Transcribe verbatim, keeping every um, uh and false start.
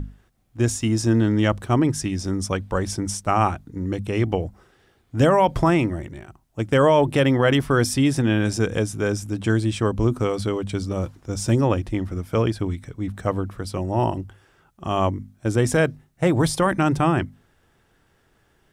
this season and the upcoming seasons, like Bryson Stott and Mick Abel, they're all playing right now. Like they're all getting ready for a season, and as as, as the Jersey Shore Bluecoats, which is the, the single A team for the Phillies, who we we've covered for so long, um, as they said, hey, we're starting on time.